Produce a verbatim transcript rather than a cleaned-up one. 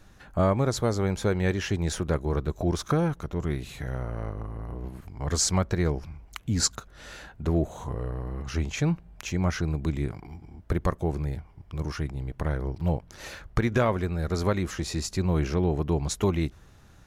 Мы рассказываем с вами о решении суда города Курска, который рассмотрел иск двух женщин, чьи машины были припаркованы нарушениями правил, но придавлены развалившейся стеной жилого дома столетней